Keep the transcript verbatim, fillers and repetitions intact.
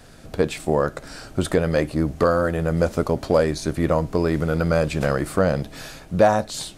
pitchfork who's going to make you burn in a mythical place if you don't believe in an imaginary friend. That's